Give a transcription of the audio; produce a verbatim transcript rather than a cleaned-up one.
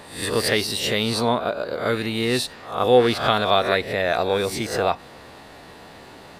sort of taste has changed a lot uh, over the years. I've always kind of had like uh, a loyalty to that